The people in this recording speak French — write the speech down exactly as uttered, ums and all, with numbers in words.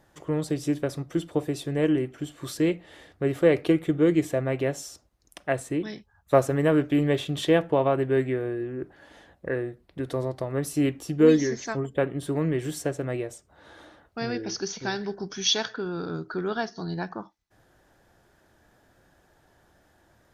je commence à utiliser de façon plus professionnelle et plus poussée, bah, des fois il y a quelques bugs et ça m'agace assez. Ouais. Enfin, ça m'énerve de payer une machine chère pour avoir des bugs euh, euh, de temps en temps. Même si des petits bugs Oui, euh, c'est qui font ça. juste perdre une seconde, mais juste ça, ça m'agace. Oui, oui, parce Mais que c'est quand même beaucoup plus cher que, que le reste, on est d'accord.